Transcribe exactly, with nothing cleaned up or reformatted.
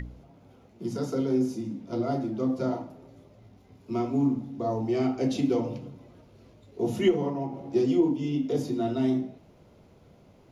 His Excellency Alhaji Doctor Mahmoud Bawumia Echidom. Ofri hono ya yubi esinanai